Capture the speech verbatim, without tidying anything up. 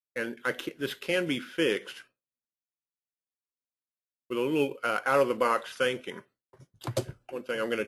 and I can, this can be fixed with a little uh, out-of-the-box thinking. One thing I'm going to